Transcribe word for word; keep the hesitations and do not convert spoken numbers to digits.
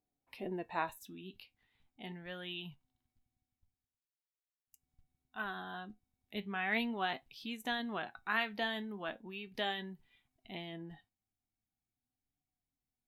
in the past week and really uh, admiring what he's done, what I've done, what we've done, and